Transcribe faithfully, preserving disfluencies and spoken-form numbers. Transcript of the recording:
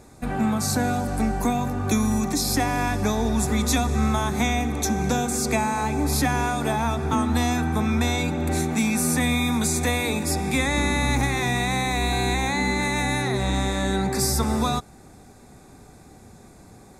Myself and crawl through the shadows, reach up my hand to the sky and shout out, I'll never make these same mistakes again, 'cause I'm well